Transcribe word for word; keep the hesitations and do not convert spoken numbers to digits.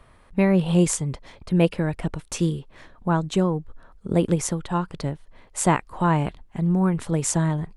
Mary hastened to make her a cup of tea, while Job, lately so talkative, sat quiet and mournfully silent.